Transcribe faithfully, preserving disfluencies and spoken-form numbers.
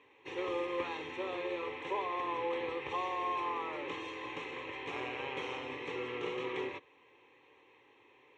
to enter your four-wheel car and to